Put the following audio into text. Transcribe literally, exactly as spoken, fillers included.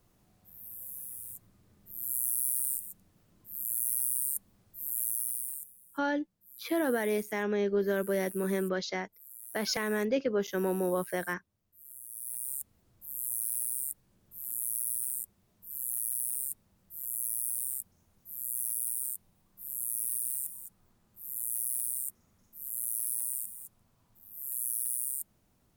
حال چرا برای سرمایه گذار باید مهم باشد و شرمنده که با شما موافقم.